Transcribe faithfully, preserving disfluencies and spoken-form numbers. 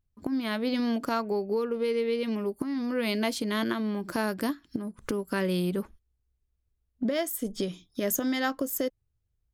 makumi abiri mu mukaaga ogw'olubereberye mu lukumi mu lwenda kinaana mu mukaaga n'okutuuka leero. Besigye yasomera ku